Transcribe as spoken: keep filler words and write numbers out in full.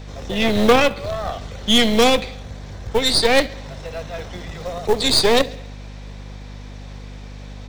You mug! You mug! What'd you say? I said I know who you are. What'd you say?